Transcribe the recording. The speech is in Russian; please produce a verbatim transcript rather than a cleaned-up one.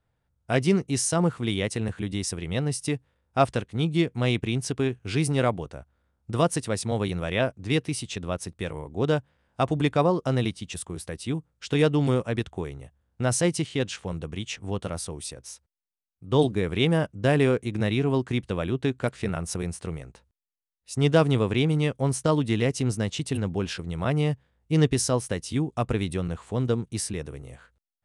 Один из самых влиятельных людей современности, автор книги «Мои принципы. Жизнь и работа», двадцать восьмого января две тысячи двадцать первого года опубликовал аналитическую статью «Что я думаю о биткоине» на сайте хедж-фонда Bridgewater Associates. Долгое время Далио игнорировал криптовалюты как финансовый инструмент. С недавнего времени он стал уделять им значительно больше внимания и написал статью о проведенных фондом исследованиях.